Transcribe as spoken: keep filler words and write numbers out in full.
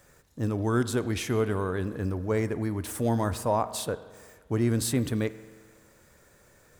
in the words that we should, or in, in the way that we would form our thoughts that would even seem to make